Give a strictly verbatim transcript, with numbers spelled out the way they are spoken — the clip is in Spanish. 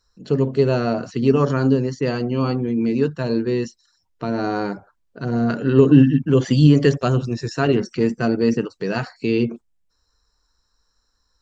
Solo queda seguir ahorrando en ese año, año y medio, tal vez para ah, lo- los siguientes pasos necesarios, que es tal vez el hospedaje,